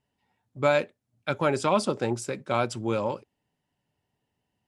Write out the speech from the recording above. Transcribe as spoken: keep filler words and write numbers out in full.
But Aquinas also thinks that God's will